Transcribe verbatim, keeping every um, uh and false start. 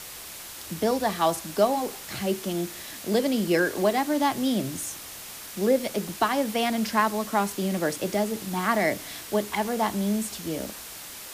build a house, go hiking, live in a yurt, whatever that means. Live, buy a van and travel across the universe. It doesn't matter, whatever that means to you.